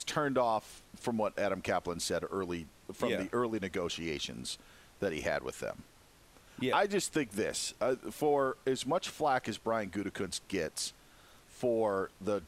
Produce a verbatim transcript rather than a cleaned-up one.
turned off from what Adam Kaplan said early, from yeah. the early negotiations that he had with them. Yeah. I just think this, uh, for as much flack as Brian Gutekunst gets for the